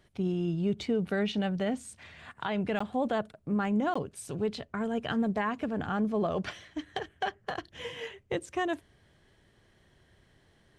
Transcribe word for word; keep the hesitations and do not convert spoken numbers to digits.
the YouTube version of this, I'm going to hold up my notes, which are like on the back of an envelope. It's kind of